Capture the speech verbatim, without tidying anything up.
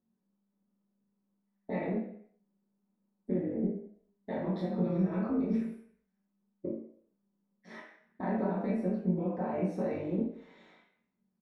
É. Uhum. É bom que já economiza na comida. Aí eu tava pensando em botar isso aí.